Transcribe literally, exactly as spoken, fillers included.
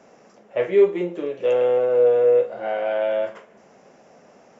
have you been to the uh